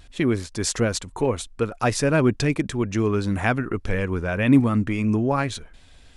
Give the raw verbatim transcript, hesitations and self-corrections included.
She was distressed, of course, but I said I would take it to a jeweler's and have it repaired without anyone being the wiser.